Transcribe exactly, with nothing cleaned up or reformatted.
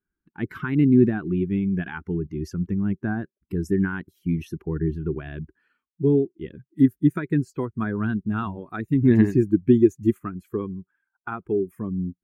I kind of knew that leaving that Apple would do something like that because they're not huge supporters of the web. Well, yeah. if if I can start my rant now, I think mm-hmm. this is the biggest difference from Apple from